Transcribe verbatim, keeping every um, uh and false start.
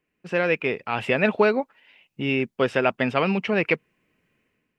era de que hacían el juego y pues se la pensaban mucho de qué